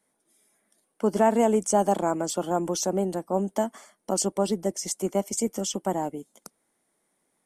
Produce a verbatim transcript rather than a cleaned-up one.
Podrà realitzar derrames o reembossaments a compte pel supòsit d'existir dèficit o superàvit.